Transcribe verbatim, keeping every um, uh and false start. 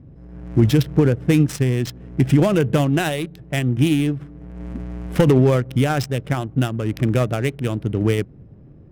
We just put a thing says, if you want to donate and give for the work, here's the account number. You can go directly onto the web